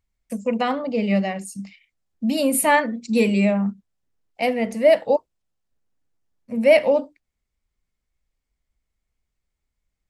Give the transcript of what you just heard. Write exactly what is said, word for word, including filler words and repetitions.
Sıfırdan mı geliyor dersin? Bir insan geliyor. Evet ve o ve o